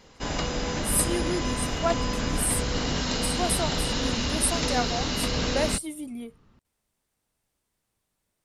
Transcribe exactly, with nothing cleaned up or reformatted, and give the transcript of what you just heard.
six rue du Froide-Clis, soixante mille deux cent quarante Bachivillers